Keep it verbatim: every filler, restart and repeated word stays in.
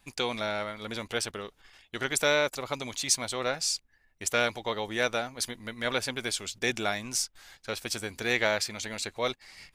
todo en la, en la misma empresa, pero yo creo que está trabajando muchísimas horas y está un poco agobiada. Es- me, me habla siempre de sus deadlines, sabes, fechas de entregas y no sé qué, no sé cuál.